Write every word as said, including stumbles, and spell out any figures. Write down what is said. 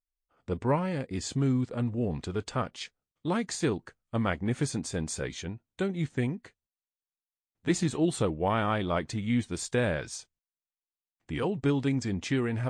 The briar is smooth and warm to the touch, like silk, a magnificent sensation, don't you think? This is also why I like to use the stairs. The old buildings in Turin have